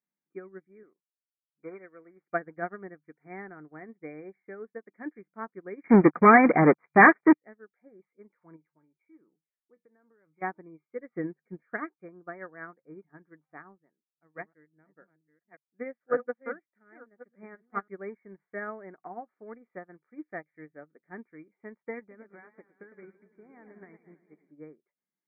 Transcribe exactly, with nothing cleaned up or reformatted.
Kyo Review. Data released by the government of Japan on Wednesday shows that the country's population declined at its fastest ever pace in twenty twenty-two, with the number of Japanese citizens contracting by around eight hundred thousand, a record number. This was the first time that Japan's population fell in all forty-seven prefectures of the country since their demographic surveys began in nineteen sixty-eight.